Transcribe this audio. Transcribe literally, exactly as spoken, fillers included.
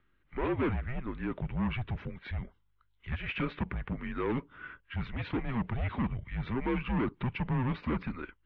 Mávali víno nejakú dôležitú funkciu? Ježiš často pripomínal, že zmyslom jeho príchodu je zhromažďovať to, čo bolo roztratené.